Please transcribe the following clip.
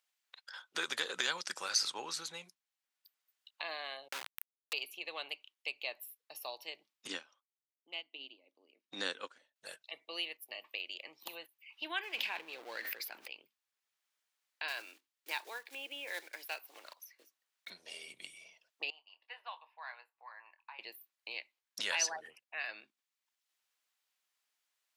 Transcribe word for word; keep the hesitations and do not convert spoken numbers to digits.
The the guy, the guy with the glasses. What was his name? Uh, wait, is he the one that that gets assaulted? Yeah. Ned Beatty, I believe. Ned, okay, Ned. I believe it's Ned Beatty, and he was he won an Academy Award for something. Um, Network maybe, or, or is that someone else? Who's... Maybe. Maybe. This is all before I was born. I just yeah. Yes, I like um.